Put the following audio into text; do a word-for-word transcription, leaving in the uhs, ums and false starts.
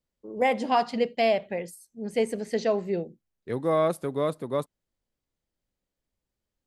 Red Hot Chili Peppers. Não sei se você já ouviu. Eu gosto, eu gosto, eu gosto.